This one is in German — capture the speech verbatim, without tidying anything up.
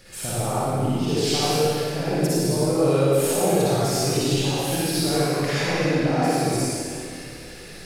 verraten, wie ich es schaffe, ja, insbesondere vormittags richtig topfit zu sein und keinen Leistungs